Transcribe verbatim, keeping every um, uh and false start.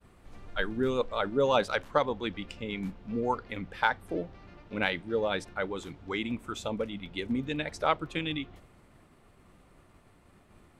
I real I realized I probably became more impactful when I realized I wasn't waiting for somebody to give me the next opportunity.